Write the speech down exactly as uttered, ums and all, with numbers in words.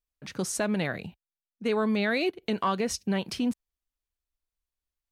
Theological Seminary. They were married in August nineteen